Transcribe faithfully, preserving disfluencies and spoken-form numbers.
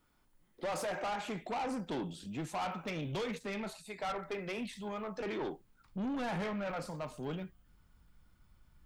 Tu acertaste quase todos. De fato, tem dois temas que ficaram pendentes do ano anterior. Um é a remuneração da folha,